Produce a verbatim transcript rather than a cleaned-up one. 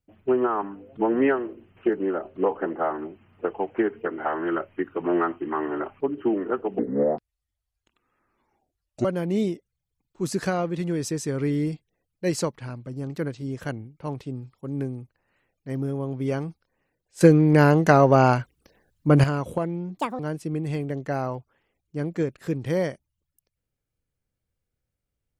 ห้วยงามวังเมียงเขตนี้แหละรอแคมทางนี้แต่เขาเขตแคมทางนี่แหละติดกับโรงงานสีมังนี่แหละคนสูงแล้วก็บ่งอวันนี้ผู้สื่อข่าววิทยุเสรีได้สอบถามไปยังเจ้าหน้าที่ขั้นท้องถิ่นคนหนึ่งในเมืองวังเวียงซึ่งนางกล่าวว่าปัญหาควันจากงานซีเมนต์แห่งดังกล่าวยังเกิดขึ้นแท้